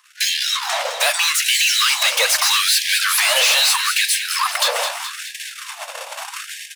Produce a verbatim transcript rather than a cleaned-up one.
That means anyone that gets close vanishes or gets knocked.